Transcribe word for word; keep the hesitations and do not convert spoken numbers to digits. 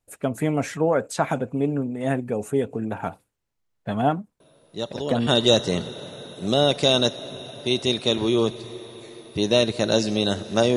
كان في مشروع اتسحبت منه المياه الجوفية كلها. تمام. يقضون كان حاجاتهم. ما كانت في تلك البيوت في ذلك الأزمنة ما